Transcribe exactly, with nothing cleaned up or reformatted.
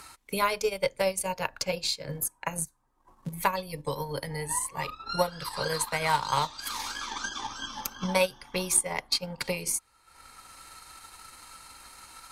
the idea that those adaptations, as valuable and as like wonderful as they are, make research inclusive.